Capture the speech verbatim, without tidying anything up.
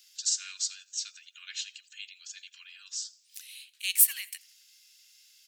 to sale so, so that you're not actually competing with anybody else. Excellent.